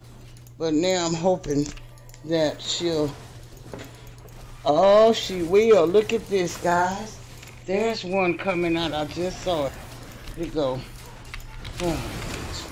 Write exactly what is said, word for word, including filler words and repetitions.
But now I'm hoping that she'll... Oh, she will. Look at this, guys. There's one coming out. I just saw it. Here we go. Oh.